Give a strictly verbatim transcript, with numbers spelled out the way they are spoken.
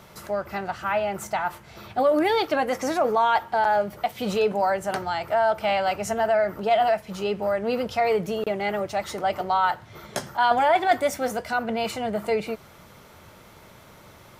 for kind of the high-end stuff. And what we really liked about this, because there's a lot of F P G A boards, and I'm like, oh, okay, like it's another, yet another F P G A board. And we even carry the D E O Nano, which I actually like a lot. Uh, what I liked about this was the combination of the thirty-two